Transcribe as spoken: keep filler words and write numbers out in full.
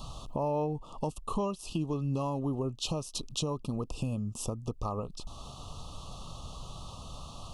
"Oh, of course he will know we were just joking with him," said the parrot.